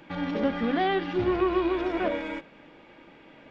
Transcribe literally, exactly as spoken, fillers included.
de tous les jours.